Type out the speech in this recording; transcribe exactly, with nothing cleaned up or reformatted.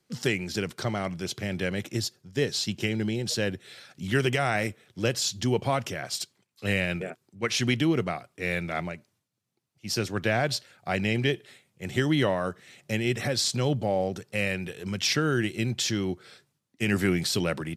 things that have come out of this pandemic is this. He came to me and said, you're the guy, let's do a podcast. And yeah. what should we do it about? And I'm like, he says, we're dads. I named it. And here we are. And it has snowballed and matured into interviewing celebrity